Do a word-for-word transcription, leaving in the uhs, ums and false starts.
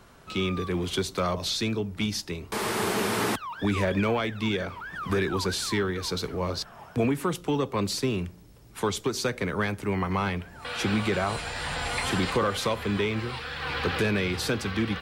That it was just a single bee sting. We had no idea that it was as serious as it was. When we first pulled up on scene, for a split second it ran through in my mind, should we get out? Should we put ourselves in danger? But then a sense of duty